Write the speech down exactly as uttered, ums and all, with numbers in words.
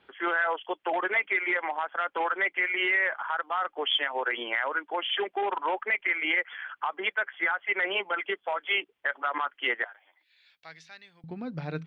जो है उसको तोड़ने के लिए, मुहासरा तोड़ने के लिए हर बार कोशिशें हो रही हैं और इन कोशिशों को रोकने के लिए अभी तक सियासी नहीं बल्कि फौजी इक़दाम किए जा रहे हैं। पाकिस्तानी हुकूमत भारत